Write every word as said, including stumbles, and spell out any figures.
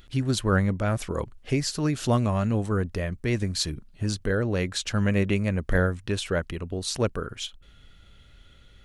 He was wearing a bathrobe, hastily flung on over a damp bathing suit, his bare legs terminating in a pair of disreputable slippers.